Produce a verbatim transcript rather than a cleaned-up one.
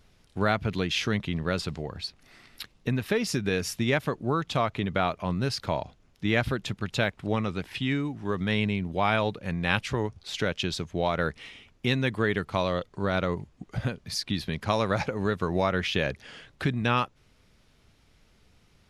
rapidly shrinking reservoirs. In the face of this, the effort we're talking about on this call, the effort to protect one of the few remaining wild and natural stretches of water in the greater Colorado, excuse me, Colorado River watershed, could not